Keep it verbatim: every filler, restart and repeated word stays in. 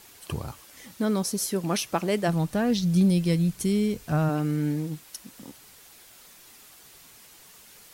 histoire. Non, non, c'est sûr. Moi, je parlais davantage d'inégalité... Euh...